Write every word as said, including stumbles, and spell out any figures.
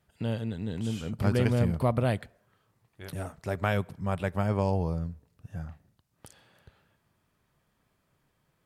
een, een, een, een probleem uh, qua bereik. Ja. ja, het lijkt mij ook, maar het lijkt mij wel... Uh, ja.